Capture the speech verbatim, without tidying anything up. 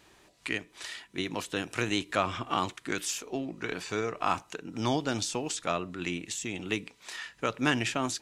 vi måste predika allt Guds ord för att nåden så ska bli synlig. För att människan